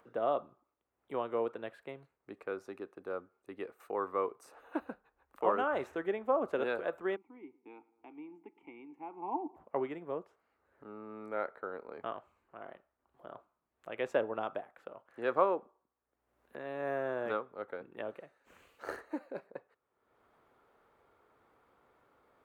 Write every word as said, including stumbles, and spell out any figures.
Dub. You want to go with the next game? Because they get the dub. They get four votes. four. Oh, nice. They're getting votes at, yeah. a, at three and three. Yeah. That means the Canes have hope. Are we getting votes? Mm, not currently. Oh, all right. Well, like I said, we're not back, so. You have hope. Uh, no? Okay. Yeah, okay.